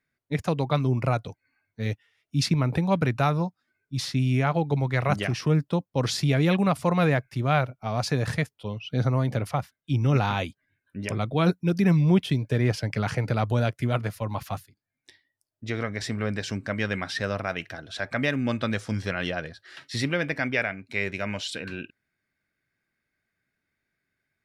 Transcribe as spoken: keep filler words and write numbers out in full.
he estado tocando un rato. Eh, y si mantengo apretado y si hago como que arrastro ya. y suelto, por si había alguna forma de activar a base de gestos esa nueva interfaz, y no la hay. Ya. Con la cual no tienen mucho interés en que la gente la pueda activar de forma fácil. Yo creo que simplemente es un cambio demasiado radical. O sea, cambian un montón de funcionalidades. Si simplemente cambiaran que, digamos, el